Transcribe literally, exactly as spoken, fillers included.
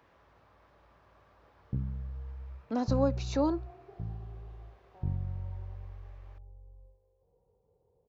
На твой писюн?